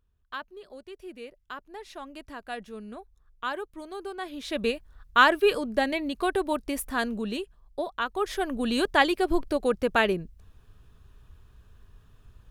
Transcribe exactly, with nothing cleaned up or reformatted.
আপনি অতিথিদের আপনার সঙ্গে থাকার জন্য আরও প্রণোদনা হিসেবে আরভি উদ্যানের নিকটবর্তী স্থানগুলি ও আকর্ষণগুলিও তালিকাভুক্ত করতে পারেন।